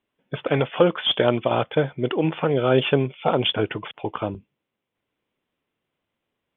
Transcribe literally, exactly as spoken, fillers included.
ist eine Volkssternwarte mit umfangreichem Veranstaltungsprogramm.